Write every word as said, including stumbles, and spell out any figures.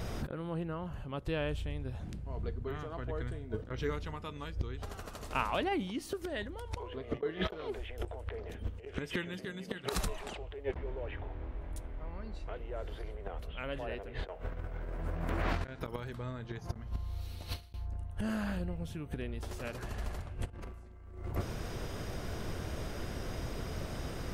Eu não morri não, eu matei a Ashe ainda. Ó, oh, o Blackbird ah, tá na porta crer. ainda. Eu achei que ela tinha matado nós dois. Ah, olha isso, velho, mamão. O Blackbird entrando. Na esquerda, na esquerda, na esquerda. Container biológico. Aonde? Aliados eliminados. Ah, na direita. É, tava rebanando na direita também. Ah, eu não consigo crer nisso, sério.